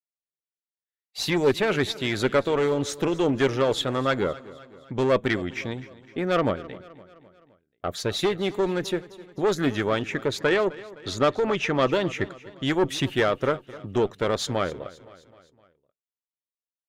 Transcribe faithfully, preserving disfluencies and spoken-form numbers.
Сила тяжести, из-за которой он с трудом держался на ногах, была привычной и нормальной. А в соседней комнате, возле диванчика, стоял знакомый чемоданчик его психиатра, доктора Смайла.